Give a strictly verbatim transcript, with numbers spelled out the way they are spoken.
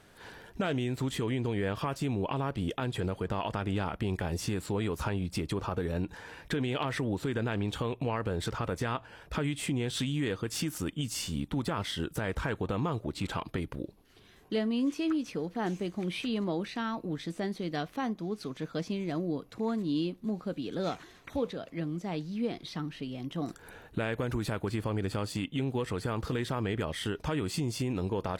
难民足球运动员哈基姆·阿拉比安全地回到澳大利亚，并感谢所有参与解救他的人。这名二十五岁的难民称墨尔本是他的家，他于去年十一月和妻子一起度假时在泰国的曼谷机场被捕。两名监狱囚犯被控蓄意谋杀五十三岁的贩毒组织核心人物托尼·穆克比勒，后者仍在医院，伤势严重。来关注一下国际方面的消息。英国首相特蕾莎梅表示，她有信心能够达成